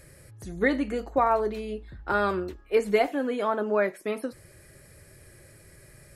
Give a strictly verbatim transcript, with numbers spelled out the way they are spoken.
It's really good quality. Um, it's definitely on a more expensive